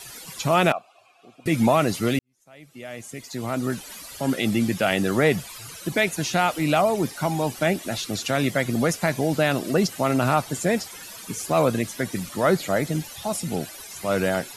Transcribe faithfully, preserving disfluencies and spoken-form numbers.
China, the big miners really saved the A S X two hundred from ending the day in the red. The banks are sharply lower, with Commonwealth Bank, National Australia Bank and Westpac all down at least one point five percent, with slower than expected growth rate and possible slowdown